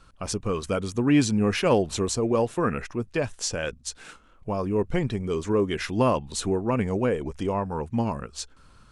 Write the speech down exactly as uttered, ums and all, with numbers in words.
I suppose that is the reason your shelves are so well furnished with death's heads, while you're painting those roguish loves who are running away with the armor of Mars.